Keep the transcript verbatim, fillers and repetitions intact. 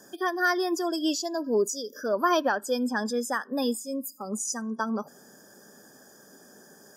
你看他练就了一身的武技，可外表坚强之下，内心曾相当的